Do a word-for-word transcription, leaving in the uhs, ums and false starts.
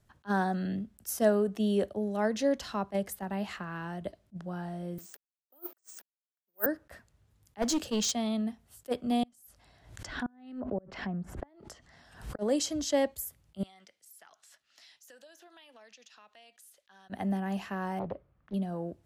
Um, so the larger topics that I had was books, work, education, fitness, time or time spent, relationships, and self. So those were my larger topics. Um, and then I had, you know,